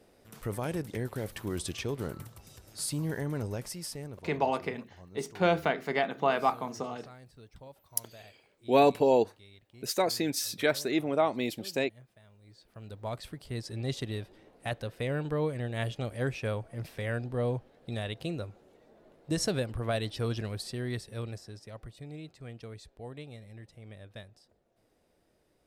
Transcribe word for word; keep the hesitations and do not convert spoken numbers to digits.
provided aircraft tours to children. Senior Airman Alexei Sandoval. Fucking bollocking. It's perfect for getting a player back on side. Well, Paul, the stats seem to suggest that even without Me's mistake, from the Box for Kids initiative at the Farnborough International Air Show in Farnborough, United Kingdom. This event provided children with serious illnesses the opportunity to enjoy sporting and entertainment events.